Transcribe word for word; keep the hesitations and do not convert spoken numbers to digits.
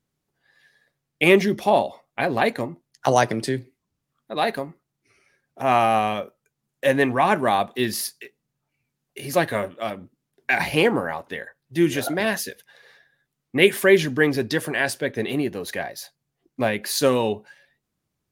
Andrew Paul. I like him. I like him too. I like him. Uh, and then Rod Rob is, he's like a, a, a hammer out there. Dude's yeah. just massive. Nate Frazier brings a different aspect than any of those guys. Like, so